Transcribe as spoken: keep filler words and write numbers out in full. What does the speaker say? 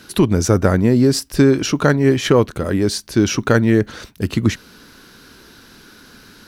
trudne zadanie, jest szukanie środka, jest szukanie jakiegoś